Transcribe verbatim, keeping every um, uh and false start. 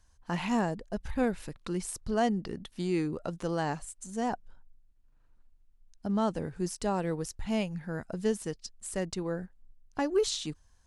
I had a perfectly splendid view of the last Zepp. A mother whose daughter was paying her a visit said to her, "I wish you